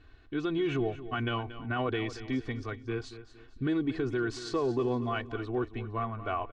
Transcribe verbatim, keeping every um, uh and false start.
It was unusual, I know, nowadays to do things like this, mainly because there is so little in life that is worth being violent about.